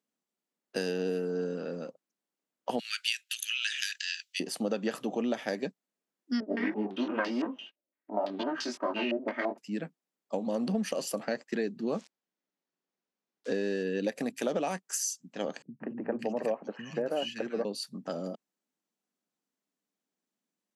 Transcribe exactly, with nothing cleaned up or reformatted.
آآ هم بيدّوا كل حاجة ب اسمه ده بياخدوا كل حاجة إمم. وبيدّوه قليل، ما عندهمش استعداد يدّوا حاجة كتيرة، أو ما عندهمش أصلًا حاجة كتيرة يدّوها. آآ لكن الكلاب العكس، أنت لو أكلت كلب مرّة واحدة في الشارع الكلب ده خلاص أنت